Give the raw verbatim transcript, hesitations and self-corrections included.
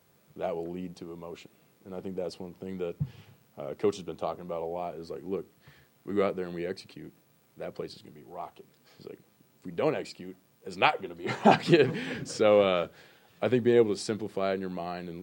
that will lead to emotion. And I think that's one thing that uh, Coach has been talking about a lot is like, look, we go out there and we execute, that place is going to be rocking. He's like, if we don't execute, it's not going to be rocking. So uh, I think being able to simplify it in your mind and